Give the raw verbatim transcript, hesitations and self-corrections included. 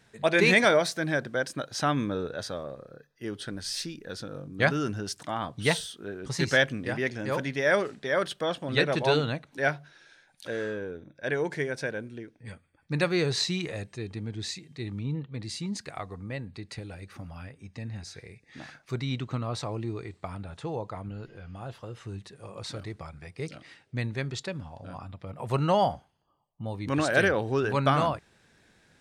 Og den det... hænger jo også, den her debat, sammen med altså, eutanasi, altså medlidenhedsdrabs ja, øh, debatten ja, i virkeligheden. Jo. Fordi det er, jo, det er jo et spørgsmål... Hjælp til døden, om, ikke? Ja. Øh, er det okay at tage et andet liv? Ja. Men der vil jeg jo sige, at det, medicin, det medicinske argument, det tæller ikke for mig i den her sag. Nej. Fordi du kan også aflive et barn, der er to år gammel, meget fredfuldt, og så ja. er det barn væk, ikke? Ja. Men hvem bestemmer over ja. andre børn? Og hvornår må vi hvornår bestemme? Hvornår er det overhovedet et hvornår? barn?